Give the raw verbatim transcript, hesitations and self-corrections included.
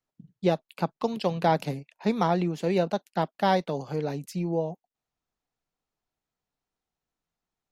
日及公眾假期，起碼尿水有得搭街渡去荔枝窩